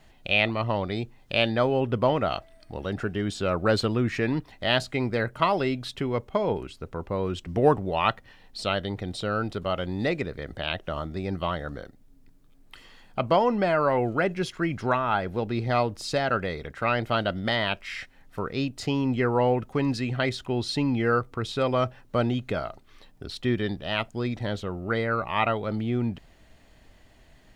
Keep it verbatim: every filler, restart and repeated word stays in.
Ann Mahoney and Noel DeBona will introduce a resolution asking their colleagues to oppose the proposed boardwalk, citing concerns about a negative impact on the environment. A bone marrow registry drive will be held Saturday to try and find a match for eighteen-year-old Quincy High School senior Priscilla Bonica. The student athlete has a rare autoimmune